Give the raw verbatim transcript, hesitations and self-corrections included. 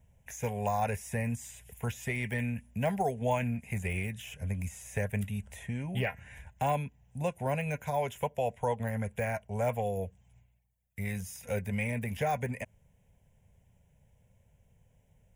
makes a lot of sense for Saban. Number one, his age. I think he's seventy-two. Yeah. Um, look, running a college football program at that level is a demanding job. And